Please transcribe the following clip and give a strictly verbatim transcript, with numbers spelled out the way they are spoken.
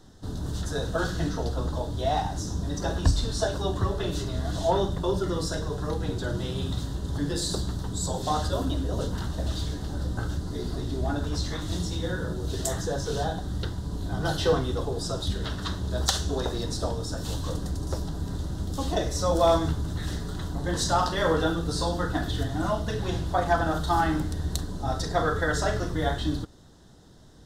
It's a birth control pill called Yaz, and it's got these two cyclopropanes in here, and all of, both of those cyclopropanes are made through this sulfoxone inhibitor chemistry. They, they do one of these treatments here, or with an excess of that. And I'm not showing you the whole substrate. That's the way they install the cyclopropanes. Okay, so um, we're going to stop there. We're done with the sulfur chemistry. And I don't think we quite have enough time uh, to cover paracyclic reactions.